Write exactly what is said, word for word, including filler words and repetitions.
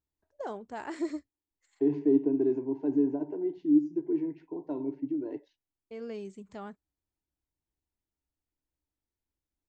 Não, tá? Perfeito, Andresa. Eu vou fazer exatamente isso e depois eu vou te contar o meu feedback. Beleza, então